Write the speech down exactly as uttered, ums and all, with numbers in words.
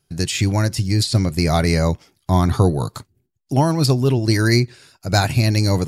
that she wanted to use some of the audio on her work. Lauren was a little leery about handing over